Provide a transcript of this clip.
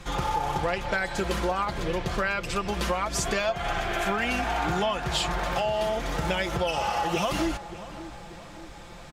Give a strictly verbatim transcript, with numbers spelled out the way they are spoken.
Going right back to the block, little crab dribble, drop step, free lunch all night long. Are you hungry?